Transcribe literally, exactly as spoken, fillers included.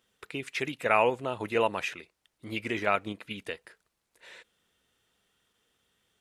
včelí královna hodila mašli. Nikde žádný kvítek.